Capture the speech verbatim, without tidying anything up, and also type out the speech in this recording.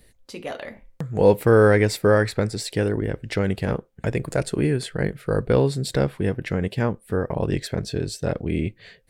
together? Well, for I guess for our expenses together, we have a joint account. I think that's what we use, right? For our bills and stuff, we have a joint account for all the expenses that we